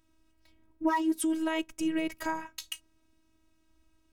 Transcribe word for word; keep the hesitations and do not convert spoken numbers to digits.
Why you too like the red car?